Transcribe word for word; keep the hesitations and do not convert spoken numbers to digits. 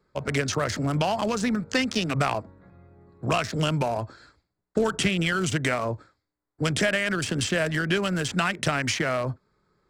up against Rush Limbaugh. I wasn't even thinking about Rush Limbaugh fourteen years ago when Ted Anderson said, you're doing this nighttime show